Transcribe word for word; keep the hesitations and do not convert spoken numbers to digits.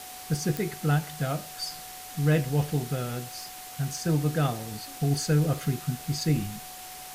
Pacific black ducks, red wattlebirds and silver gulls also are frequently seen.